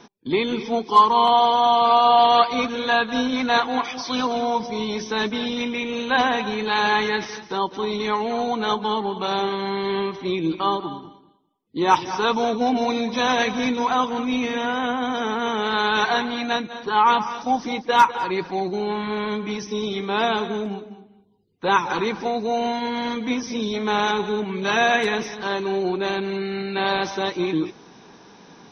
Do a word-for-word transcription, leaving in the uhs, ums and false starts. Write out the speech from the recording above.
للفقراء الذين أحصروا في سبيل الله لا يستطيعون ضربا في الأرض يحسبهم الجاهل أغنياء من التعفف تعرفهم بسيماهم تعرفهم بسيماهم لا يسألون الناس إلحافا